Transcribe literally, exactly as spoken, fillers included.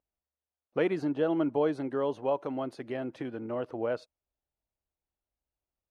Ladies and gentlemen, boys and girls, welcome once again to the Northwest